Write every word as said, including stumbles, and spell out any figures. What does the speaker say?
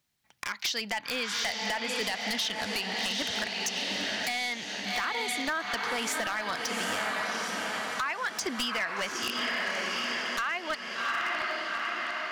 Actually, that is that, that is the definition of being a hypocrite. And that is not the place that I want to be in. I want to be there with you. I want